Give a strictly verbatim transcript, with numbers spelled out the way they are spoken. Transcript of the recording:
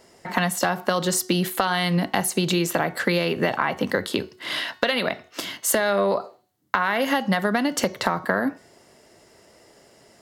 that kind of stuff. They'll just be fun S V Gs that I create that I think are cute. But anyway, so I had never been a TikToker.